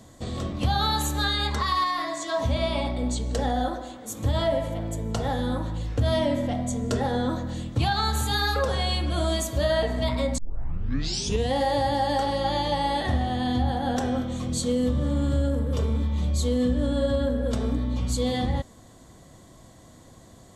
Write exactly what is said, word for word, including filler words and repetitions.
Your smile as your hair and your glow is perfect to know, perfect to know. You're so able, it's perfect and show, show, show, show.